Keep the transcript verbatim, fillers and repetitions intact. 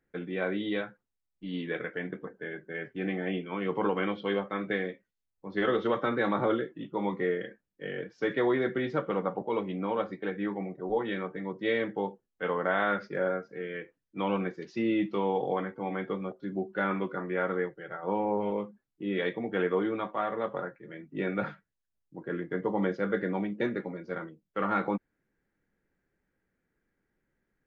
del día a día y de repente pues te, te tienen ahí, ¿no? Yo por lo menos soy bastante, considero que soy bastante amable y como que eh, sé que voy deprisa, pero tampoco los ignoro, así que les digo como que, oye, no tengo tiempo, pero gracias, eh, no lo necesito, o en estos momentos no estoy buscando cambiar de operador, y ahí como que le doy una parla para que me entienda, como que lo intento convencer de que no me intente convencer a mí. Pero ajá,